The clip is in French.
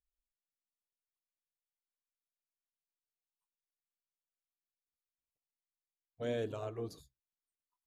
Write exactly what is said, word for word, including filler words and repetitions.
Ouais, l'un à l'autre.